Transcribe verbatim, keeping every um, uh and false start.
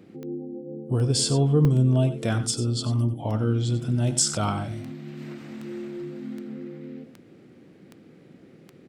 where the silver moonlight dances on the waters of the night sky.